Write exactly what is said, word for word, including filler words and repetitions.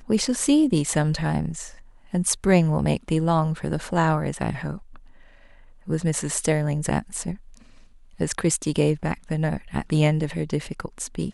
We shall see thee sometimes, and spring will make thee long for the flowers, I hope," was Missus Sterling's answer, as Christie gave back the note at the end of her difficult speech.